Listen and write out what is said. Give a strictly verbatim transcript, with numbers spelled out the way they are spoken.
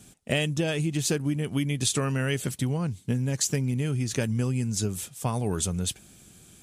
And uh, he just said, we need, we need to storm Area fifty-one. And the next thing you knew, he's got millions of followers on this.